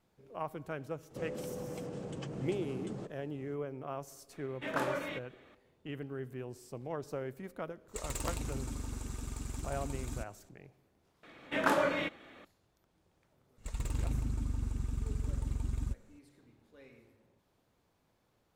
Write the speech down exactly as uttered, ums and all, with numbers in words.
Oftentimes this takes me and you and us to a place that even reveals some more. So if you've got a, a question, by all means ask me. Yeah.